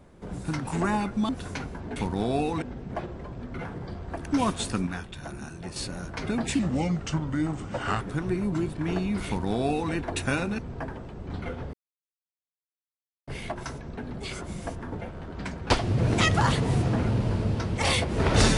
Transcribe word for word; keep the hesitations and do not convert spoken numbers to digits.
and grab my for all. What's the matter, Alyssa? Don't you want to live happily with me for all eternity?